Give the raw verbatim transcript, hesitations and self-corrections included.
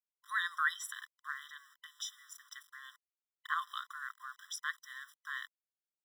or embrace it, right, and, and choose a different outlook or, or perspective. But